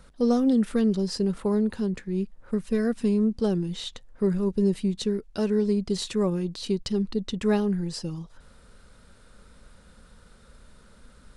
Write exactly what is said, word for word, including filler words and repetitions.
Alone and friendless in a foreign country, her fair fame blemished, her hope in the future utterly destroyed, she attempted to drown herself.